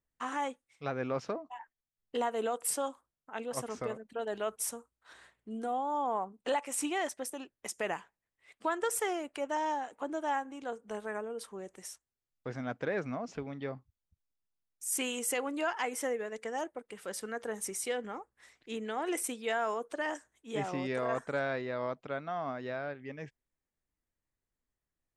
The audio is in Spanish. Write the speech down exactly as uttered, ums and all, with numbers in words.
Ay, ¿La del oso? la del Otso. Algo se rompió Oxo. dentro del Otso. No, la que sigue después del... Espera. ¿Cuándo se queda... ¿Cuándo da Andy los de regalo los juguetes? Pues en la tres, ¿no? Según yo. Sí, según yo, ahí se debió de quedar porque fue una transición, ¿no? Y no, le siguió a otra y Y a sí, otra. otra y a otra. No, ya viene